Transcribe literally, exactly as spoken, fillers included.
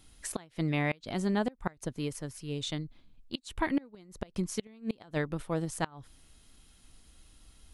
sex life and marriage as another parts of the association. Each partner wins by considering the other before the self.